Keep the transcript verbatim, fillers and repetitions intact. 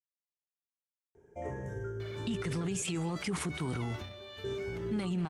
E que delicioso que o futuro. Neymar.